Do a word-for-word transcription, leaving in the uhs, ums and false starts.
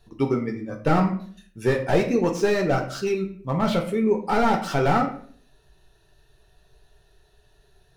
פקדו במדינתם, והייתי רוצה להתחיל ממש אפילו על ההתחלה,